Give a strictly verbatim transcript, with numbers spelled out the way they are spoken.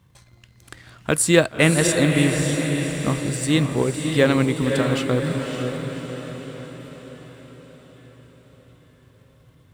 Falls ihr N S M B noch sehen wollt, gerne mal in die Kommentare schreiben.